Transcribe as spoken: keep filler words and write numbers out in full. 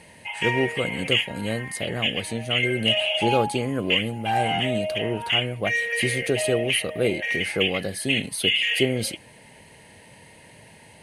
是不可逆的谎言，才让我心伤流年。直到今日，我明白你已投入他人怀。其实这些无所谓，只是我的心已碎。今日起。